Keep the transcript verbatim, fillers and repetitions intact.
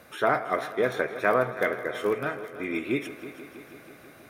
Els que assetjaven Carcassona, dirigits